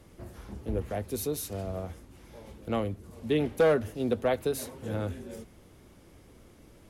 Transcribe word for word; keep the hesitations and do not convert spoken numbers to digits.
in the practices. Uh, you know, in being third in the practice, uh,